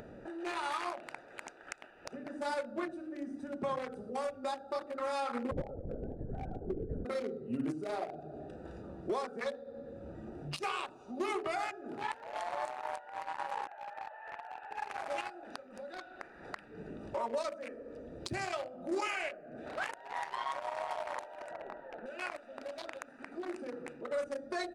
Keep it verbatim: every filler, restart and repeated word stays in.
And now, we decide which of these two poets won that fucking round. You decide. Was it Josh Lubin? Or was it Till Gwynn? We're going to say thank you.